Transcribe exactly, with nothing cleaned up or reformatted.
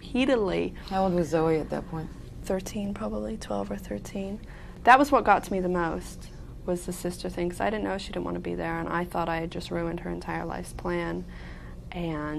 repeatedly. How old was Zoe at that point? thirteen, probably, twelve or thirteen. That was what got to me the most, was the sister thing, because I didn't know she didn't want to be there, and I thought I had just ruined her entire life's plan. And